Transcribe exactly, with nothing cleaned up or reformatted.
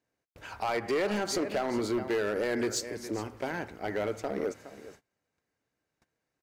I did have some Kalamazoo beer, and it's it's not bad, I gotta tell you.